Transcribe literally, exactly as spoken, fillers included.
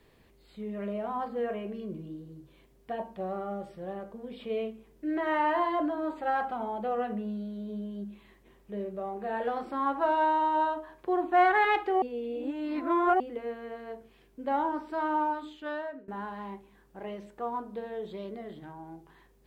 Sur les onze heures et minuit, papa sera couché, maman sera endormie. Le bon galant s'en va pour faire un tour dans son chemin, risquant de gêner gens.